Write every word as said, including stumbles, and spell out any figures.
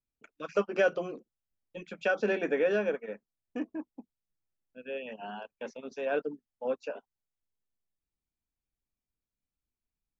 मतलब क्या तुम तुम चुपचाप से ले लेते क्या जा करके? अरे यार कसम से यार तुम बहुत चा-